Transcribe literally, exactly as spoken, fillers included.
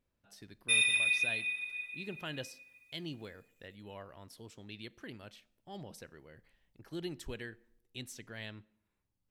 to the growth of our site. You can find us anywhere that you are on social media, pretty much almost everywhere, including Twitter, Instagram,